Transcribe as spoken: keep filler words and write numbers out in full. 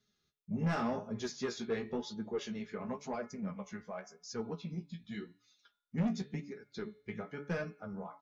Now, just yesterday, I posted the question, if you are not writing, you're not revising. So what you need to do, you need to pick, to pick up your pen and write.